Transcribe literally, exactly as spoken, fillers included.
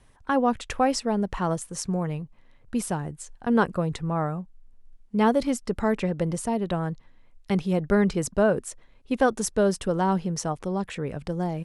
I walked twice around the palace this morning. Besides, I'm not going tomorrow." Now that his departure had been decided on, and he had burned his boats, he felt disposed to allow himself the luxury of delay.